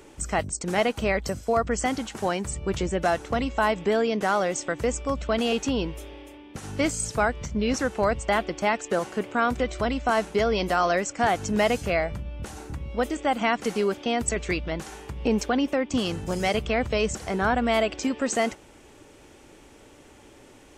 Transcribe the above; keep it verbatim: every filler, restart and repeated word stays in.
cuts to Medicare to four percentage points, which is about twenty-five billion dollars for fiscal twenty eighteen. This sparked news reports that the tax bill could prompt a twenty-five billion dollars cut to Medicare. What does that have to do with cancer treatment? In twenty thirteen, when Medicare faced an automatic two percent